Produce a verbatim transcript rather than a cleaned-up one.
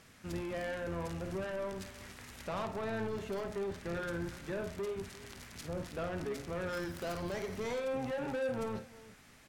In the air and on the ground. Stop wearing those short new skirts. Just be those darn big flirt. That'll make a change in business.